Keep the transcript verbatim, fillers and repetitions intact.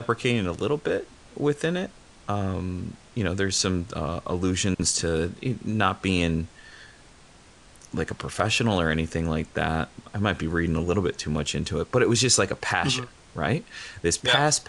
deprecating a little bit within it. Um, you know, there's some uh, allusions to not being like a professional or anything like that. I might be reading a little bit too much into it, but it was just like a passion, mm-hmm. right? This yeah. past